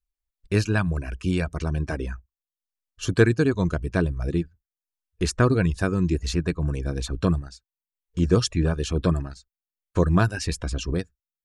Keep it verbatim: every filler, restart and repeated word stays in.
es la monarquía parlamentaria. Su territorio, con capital en Madrid, está organizado en diecisiete comunidades autónomas y dos ciudades autónomas, formadas estas a su vez